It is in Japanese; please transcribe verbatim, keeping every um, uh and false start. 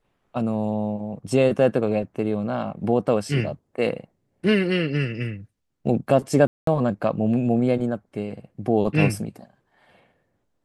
あのー自衛隊とかがやってるような棒倒しがあっうん。て、うんうんうんうん。もうガチガチのなんかもみ、もみ合いになって棒をうん。倒すみたいな。